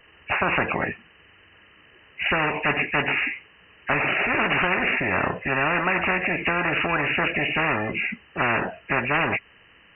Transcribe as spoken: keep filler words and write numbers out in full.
perfectly. So it's, it's a huge ratio, you know, it may take you thirty, forty, fifty things, uh, advantage.